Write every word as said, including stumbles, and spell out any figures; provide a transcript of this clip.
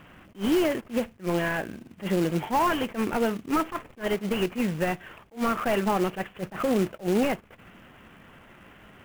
är jättemånga personer som har liksom, alltså man fastnar i sitt eget huvud och man själv har någon slags prestationsångest.